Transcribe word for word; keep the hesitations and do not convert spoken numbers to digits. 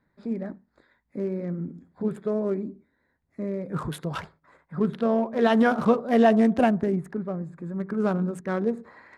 gira. Eh, justo hoy, eh, justo hoy, justo el año, ju- el año entrante, discúlpame, es que se me cruzaron los cables.